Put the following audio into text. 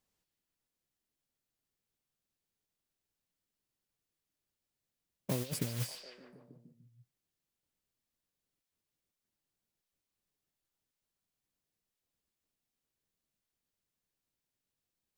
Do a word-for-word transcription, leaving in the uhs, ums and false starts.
Oh, that's nice.